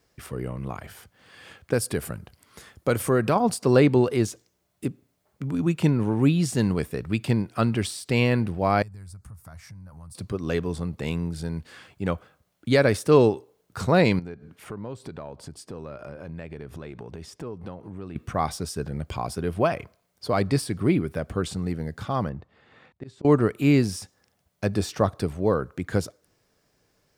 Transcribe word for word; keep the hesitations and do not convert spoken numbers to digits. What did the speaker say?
for your own life. That's different. But for adults, the label is, it, we can reason with it. We can understand why there's a profession that wants to put labels on things. And, you know, yet I still claim that for most adults, it's still a, a negative label. They still don't really process it in a positive way. So I disagree with that person leaving a comment. Disorder is a destructive word because